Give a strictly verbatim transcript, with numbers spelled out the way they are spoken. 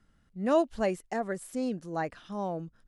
No place ever seemed like home